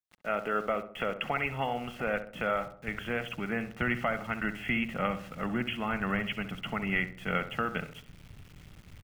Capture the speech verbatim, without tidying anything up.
Uh, there are about uh, twenty homes that uh, exist within thirty-five hundred feet of a ridgeline arrangement of twenty-eight uh, turbines.